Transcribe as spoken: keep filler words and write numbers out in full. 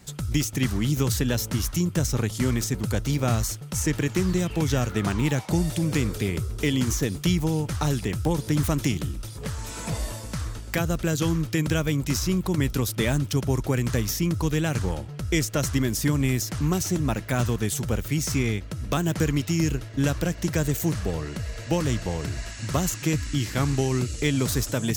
Distribuidos en las distintas regiones educativas, se pretende apoyar de manera contundente el incentivo al deporte infantil. Cada playón tendrá veinticinco metros de ancho por cuarenta y cinco de largo. Estas dimensiones, más el marcado de superficie, van a permitir la práctica de fútbol, voleibol, básquet y handball en los establecimientos.